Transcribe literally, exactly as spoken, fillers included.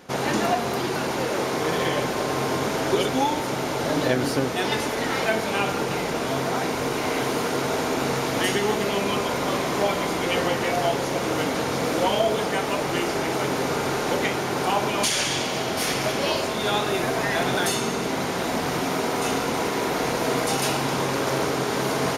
What school? Emerson. Emerson. Emerson Hospital. They've been working on one of the projects in here right now, all the stuff already. We always got updates and things like that. Okay, I'll be on that. See y'all later. Have a nice day.